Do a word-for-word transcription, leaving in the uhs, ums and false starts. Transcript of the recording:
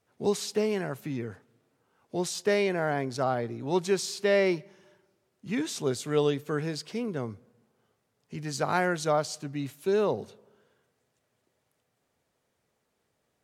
We'll stay in our fear. We'll stay in our anxiety. We'll just stay useless, really, for His kingdom. He desires us to be filled